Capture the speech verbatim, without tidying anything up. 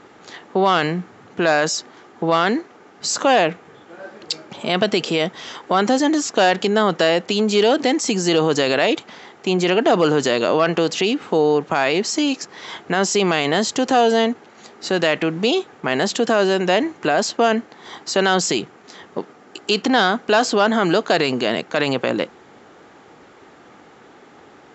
one plus one square. यहाँ पर देखिए वन थाउजेंड स्क्वायर कितना होता है, तीन जीरो देन सिक्स जीरो हो जाएगा, राइट। तीन जीरो का डबल हो जाएगा, one two three four five six. Now see minus two thousand, so that would be minus two thousand then plus one. So now see, इतना plus one हम लोग करेंगे करेंगे पहले